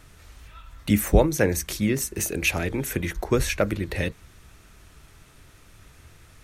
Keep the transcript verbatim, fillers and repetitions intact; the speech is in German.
Die Form seines Kiels ist entscheidend für die Kursstabilität.